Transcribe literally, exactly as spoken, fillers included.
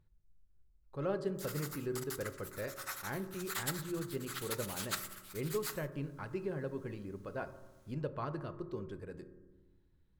Collagen பதினெட்டிலிருந்து பெறப்பட்ட anti angiogenic புரதமான endostatin அதிக அளவுகளில் இருப்பதால் இந்த பாதுகாப்பு தோன்றுகிறது.